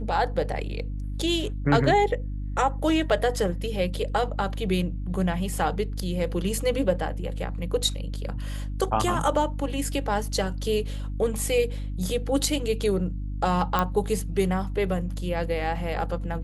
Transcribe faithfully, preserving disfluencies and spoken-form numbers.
बात बताइए कि हम्म। अगर आपको ये पता चलती है कि अब आपकी बेगुनाही साबित की है, पुलिस ने भी बता दिया कि आपने कुछ नहीं किया, तो हाँ क्या हाँ। अब आप पुलिस के पास जाके उनसे ये पूछेंगे कि उन आ, आपको किस बिना पे बंद किया गया है, आप अपना